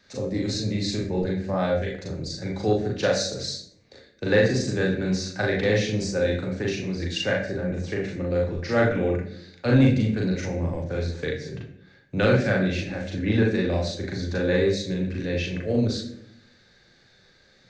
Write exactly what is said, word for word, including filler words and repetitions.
of the Usindisu building fire victims and call for justice. The latest developments, allegations that a confession was extracted under threat from a local drug lord, only deepen the trauma of those affected. No family should have to relive their loss because of delays, manipulation, or mis-